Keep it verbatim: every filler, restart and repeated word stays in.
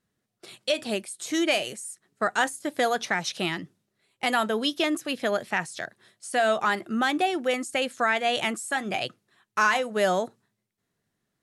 It takes two days for us to fill a trash can. And on the weekends, we fill it faster. So on Monday, Wednesday, Friday, and Sunday, I will